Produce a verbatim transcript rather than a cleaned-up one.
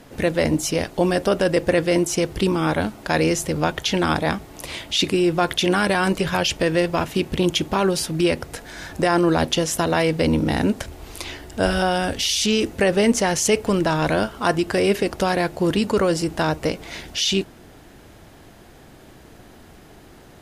prevenție, o metodă de prevenție primară, care este vaccinarea, și vaccinarea anti-H P V va fi principalul subiect de anul acesta la eveniment, și prevenția secundară, adică efectuarea cu rigurozitate și